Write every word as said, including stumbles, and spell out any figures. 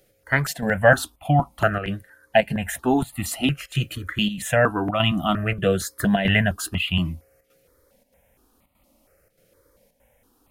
Thanks to reverse port tunneling, I can expose this H T T P server running on Windows to my Linux machine.